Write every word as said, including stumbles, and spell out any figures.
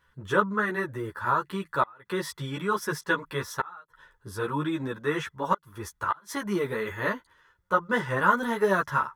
जब मैंने देखा कि कार के स्टीरियो सिस्टम के साथ ज़रूरी निर्देश बहुत विस्तार से दिए गए हैं, तब मैं हैरान रह गया था।